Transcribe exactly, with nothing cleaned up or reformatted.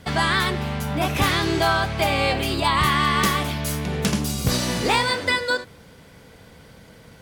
Van dejándote brillar. Levantando